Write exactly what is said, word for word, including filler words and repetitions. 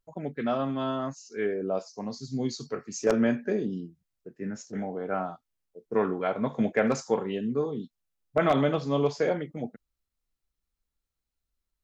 como que nada más eh, las conoces muy superficialmente y te tienes que mover a otro lugar, ¿no? Como que andas corriendo y, bueno, al menos no lo sé, a mí como que